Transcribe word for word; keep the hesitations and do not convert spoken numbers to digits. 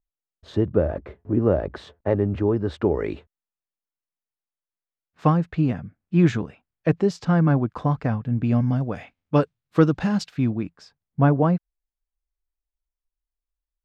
Sit back, relax, and enjoy the story. five p m Usually, at this time I would clock out and be on my way. But for the past few weeks, my wife